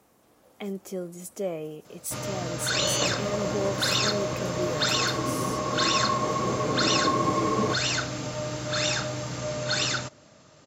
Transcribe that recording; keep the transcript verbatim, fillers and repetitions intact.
Until this day, it stands as a Werewolf's early career.